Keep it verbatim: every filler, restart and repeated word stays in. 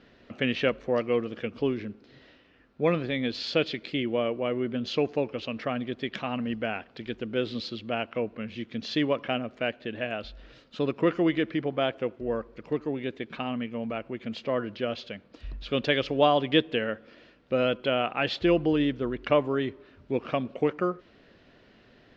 finish up before I go to the conclusion. One of the things is such a key why, why we've been so focused on trying to get the economy back, to get the businesses back open, as you can see what kind of effect it has. So the quicker we get people back to work, the quicker we get the economy going back, we can start adjusting. It's going to take us a while to get there, but uh, I still believe the recovery will come quicker.